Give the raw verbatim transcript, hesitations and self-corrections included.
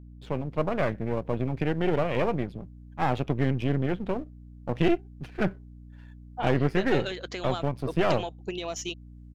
só não trabalhar, entendeu? Ela pode não querer melhorar ela mesma. Ah, já tô ganhando dinheiro mesmo, então, ok? Aí você vê, eu, eu tenho uma, ponto social. Eu tenho uma opinião assim,